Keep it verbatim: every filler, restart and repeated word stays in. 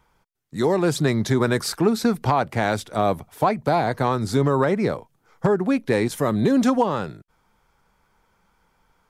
You're listening to an exclusive podcast of Fight Back on Zoomer Radio. Heard weekdays from noon to one.